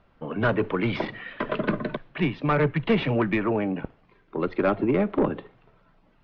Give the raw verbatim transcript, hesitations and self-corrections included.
Oh, not the police. Please, my reputation will be ruined. Well, let's get out to the airport.